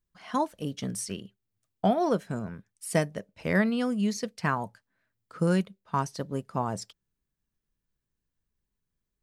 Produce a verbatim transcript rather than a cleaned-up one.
Health Agency, all of whom said that perineal use of talc could possibly cause cancer.